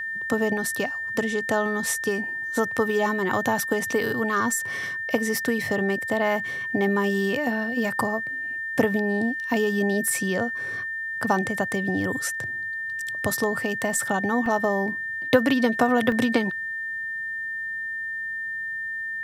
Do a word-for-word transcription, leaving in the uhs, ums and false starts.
odpovědnosti a udržitelnosti zodpovídáme na otázku, jestli u nás existují firmy, které nemají jako první a jediný cíl kvantitativní růst. Poslouchejte s chladnou hlavou. Dobrý den, Pavle, dobrý den.